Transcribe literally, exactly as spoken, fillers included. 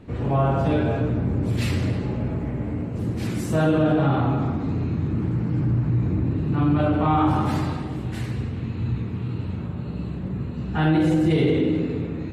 वाचक सर्वनाम। नंबर पाँच अनिश्चित